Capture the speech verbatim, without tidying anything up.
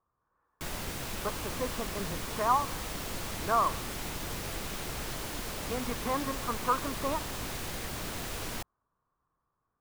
But sufficient in himself? No. Independent from circumstance?